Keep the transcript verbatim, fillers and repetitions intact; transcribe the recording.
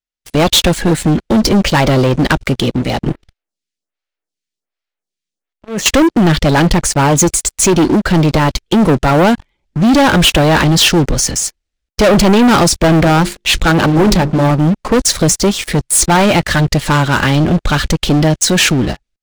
Wertstoffhöfen und in Kleiderläden abgegeben werden. Nur Stunden nach der Landtagswahl sitzt C D U-Kandidat Ingo Bauer wieder am Steuer eines Schulbusses. Der Unternehmer aus Bonndorf sprang am Montagmorgen kurzfristig für zwei erkrankte Fahrer ein und brachte Kinder zur Schule.